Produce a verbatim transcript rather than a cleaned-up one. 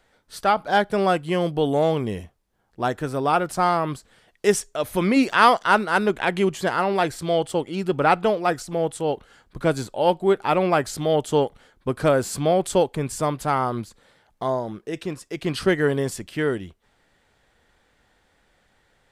Stop acting like you don't belong there. Like, because a lot of times, it's uh, for me, I, I, I, I get what you're saying. I don't like small talk either, but I don't like small talk because it's awkward. I don't like small talk because small talk can sometimes, um, it can, it can trigger an insecurity.